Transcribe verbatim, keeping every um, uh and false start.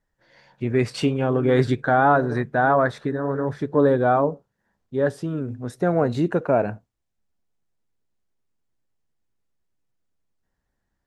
investir em aluguéis de casas e tal, acho que não, não ficou legal. E assim, você tem alguma dica, cara?